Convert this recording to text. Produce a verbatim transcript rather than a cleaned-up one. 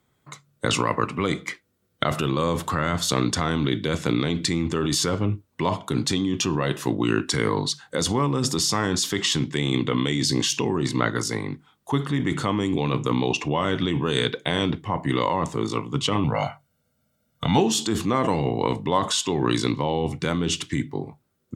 as Robert Blake. After Lovecraft's untimely death in nineteen thirty-seven, Bloch continued to write for Weird Tales, as well as the science fiction-themed Amazing Stories magazine, quickly becoming one of the most widely read and popular authors of the genre. Most, if not all, of Bloch's stories involve damaged people.